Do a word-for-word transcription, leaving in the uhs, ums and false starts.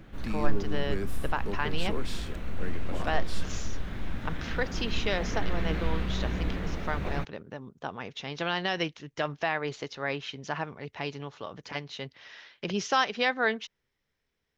go into the, the back pannier. But I'm pretty sure, certainly when they launched, I think it was the front wheel, but it, then that might have changed. I mean, I know they've done various iterations. I haven't really paid an awful lot of attention. If you start, if you're ever interested